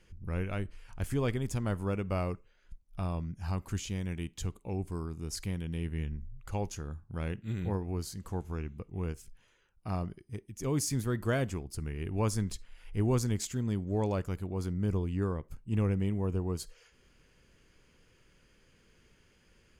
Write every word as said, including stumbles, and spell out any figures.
right? I, I feel like anytime I've read about um, how Christianity took over the Scandinavian culture, right, mm-hmm. or was incorporated with, um, it, it always seems very gradual to me. It wasn't it wasn't extremely warlike like it was in Middle Europe. You know what I mean? Where there was